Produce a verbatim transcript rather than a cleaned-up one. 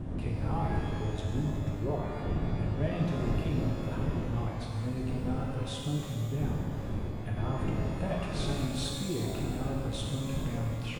King Arthur was wounded to rock and ran to the king of the hundred knights, and there King Arthur smote him down, and after that same spear King Arthur smote him down